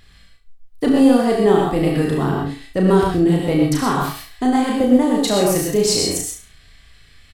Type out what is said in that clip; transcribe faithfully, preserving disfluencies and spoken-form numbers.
The meal had not been a good one. The mutton had been tough, and there had been no choice of dishes.